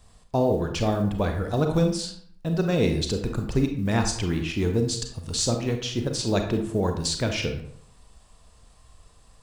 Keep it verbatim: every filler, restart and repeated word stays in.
All were charmed by her eloquence and amazed at the complete mastery she evinced of the subject she had selected for discussion.